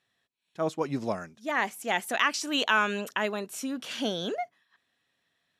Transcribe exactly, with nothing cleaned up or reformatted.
Tell us what you've learned. Yes, yes. So actually, um, I went to Kane.